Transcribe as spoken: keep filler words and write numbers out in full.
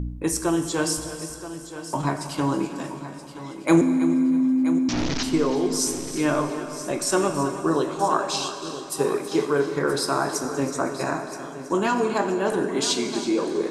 It's gonna just, it's gonna just, don't have to kill anything. And, and, and kills, you know, like some of them are really harsh to get rid of parasites and things like that. Well, now we have another issue to deal with.